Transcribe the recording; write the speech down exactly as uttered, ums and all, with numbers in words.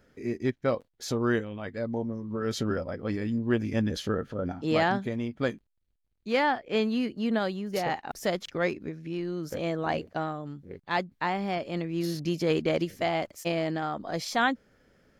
it, it felt surreal. Like that moment was real surreal. Like, oh yeah, you really in this for for now. Yeah, like, you can't even play. Yeah, and you you know you got such great reviews, and like um I I had interviewed D J Daddy Fats and um Ashanti